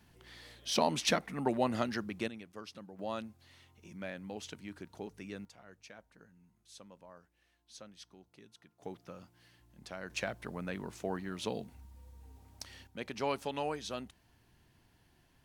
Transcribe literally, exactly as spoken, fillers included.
Psalms chapter number one hundred, beginning at verse number one. Amen. Most of you could quote the entire chapter, and some of our Sunday school kids could quote the entire chapter when they were four years old. Make a joyful noise unto